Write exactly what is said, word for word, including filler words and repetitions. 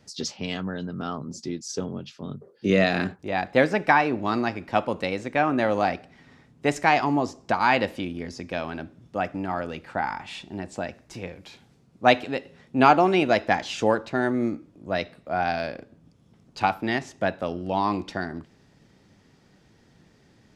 It's just hammer in the mountains, dude. So much fun. Yeah. Yeah. There's a guy who won like a couple days ago, and they were like, this guy almost died a few years ago in a like gnarly crash. And it's like, dude, like not only like that short term like uh, toughness, but the long term.